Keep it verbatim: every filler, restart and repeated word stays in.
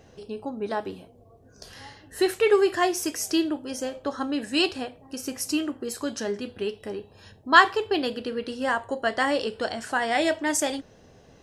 देखने को मिला भी है। Fifty two week high sixteen rupees है, तो हमें वेट है कि सिक्सटीन रुपीज़ को जल्दी ब्रेक करे। मार्केट में नेगेटिविटी है, आपको पता है। एक तो एफ आई आई अपना सेलिंग